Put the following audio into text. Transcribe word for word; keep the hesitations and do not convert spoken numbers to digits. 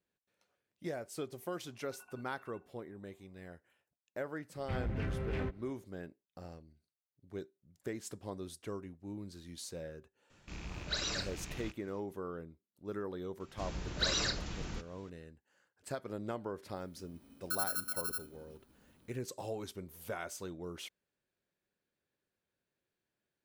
Yeah, so to first address the macro point you're making there, every time there's been a movement um, with based upon those dirty wounds, as you said, that has taken over and literally overtopped the government to put their own in. It's happened a number of times in the Latin part of the world. It has always been vastly worse.